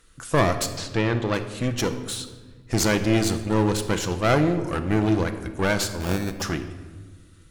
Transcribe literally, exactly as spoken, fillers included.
Thoughts stand like huge oaks. His ideas of no especial value are merely like the grass along the tree.